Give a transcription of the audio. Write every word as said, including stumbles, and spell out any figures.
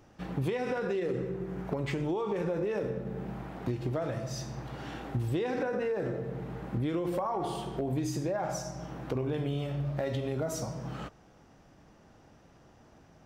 Verdadeiro, continuou verdadeiro? Equivalência. Verdadeiro, virou falso ou vice-versa? Probleminha é de negação.